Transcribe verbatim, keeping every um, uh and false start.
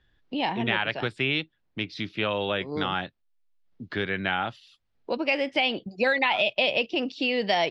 yeah, one hundred percent. Inadequacy makes you feel like Ooh. not good enough. Well, because it's saying you're not, it, it can cue the